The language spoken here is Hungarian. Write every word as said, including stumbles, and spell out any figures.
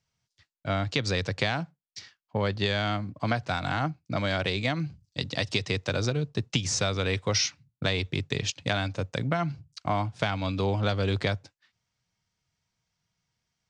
Képzeljétek el, hogy a Metánál nem olyan régen, egy, egy-két héttel ezelőtt egy tíz százalékos leépítést jelentettek be, a felmondó levelüket